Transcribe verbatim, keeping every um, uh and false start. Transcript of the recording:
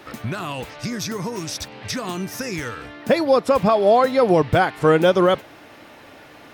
Now, here's your host, John Thayer. Hey, what's up? How are you? We're back for another episode.